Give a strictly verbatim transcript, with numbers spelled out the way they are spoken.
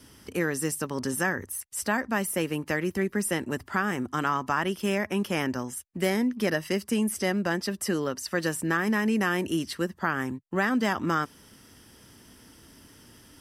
Irresistible desserts. Start by saving thirty-three percent with Prime on all body care and candles. Then get a fifteen-stem bunch of tulips for just nine ninety-nine each with Prime. Round out mom...